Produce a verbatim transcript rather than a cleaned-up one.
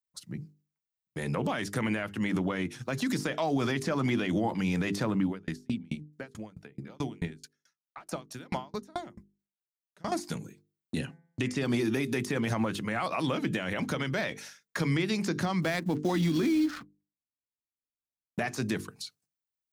me. Man, nobody's coming after me the way, like you can say, oh, well, they're telling me they want me and they're telling me where they see me. That's one thing. The other one is I talk to them all the time, constantly. Yeah. They tell me, they, they tell me how much, man, I, I love it down here. I'm coming back. Committing to come back before you leave, that's a difference.